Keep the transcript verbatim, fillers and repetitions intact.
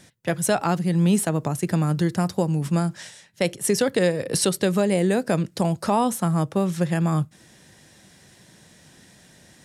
Puis après ça, avril-mai, ça va passer comme en deux temps, trois mouvements. Fait que c'est sûr que sur ce volet-là, comme ton corps s'en rend pas vraiment